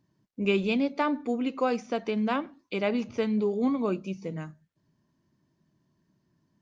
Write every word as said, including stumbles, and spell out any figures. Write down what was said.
Gehienetan publikoa izaten da erabiltzen dugun goitizena.